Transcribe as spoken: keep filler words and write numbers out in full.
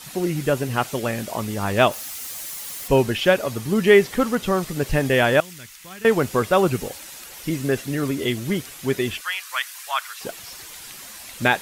Hopefully he doesn't have to land on the I L. Bo Bichette of the Blue Jays could return from the ten-day I L next Friday when first eligible. He's missed nearly a week with a strained right quadriceps. Matt